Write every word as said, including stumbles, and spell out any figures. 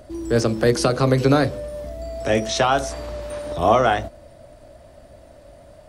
We have some pigs are coming tonight. Big shots? All right.